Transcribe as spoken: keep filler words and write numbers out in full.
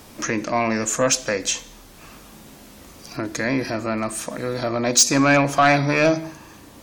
print only the first page. Okay, you have enough. You have an H T M L file here.